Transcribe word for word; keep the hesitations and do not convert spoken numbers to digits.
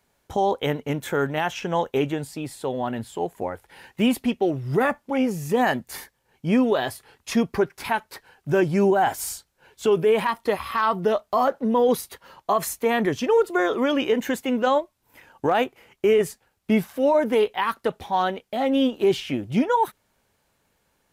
and international agencies, so on and so forth. These people represent U S to protect the U S. So they have to have the utmost of standards. You know what's very, really interesting though, right? Is before they act upon any issue, do you know